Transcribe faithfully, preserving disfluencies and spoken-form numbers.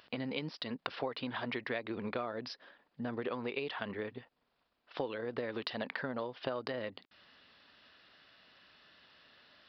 In an instant, the fourteen hundred dragoon guards numbered only eight hundred. Fuller, their lieutenant colonel, fell dead.